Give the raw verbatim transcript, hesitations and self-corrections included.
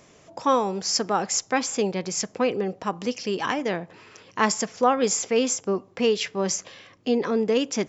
qualms about expressing their disappointment publicly either, as the florist's Facebook page was inundated